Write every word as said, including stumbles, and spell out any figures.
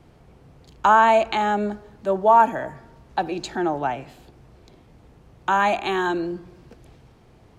I am the water of eternal life. I am